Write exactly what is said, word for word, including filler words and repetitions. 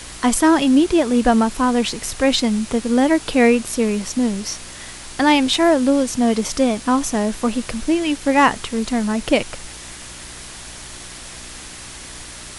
I saw immediately by my father's expression that the letter carried serious news, and I am sure Louis noticed it also, for he completely forgot to return my kick.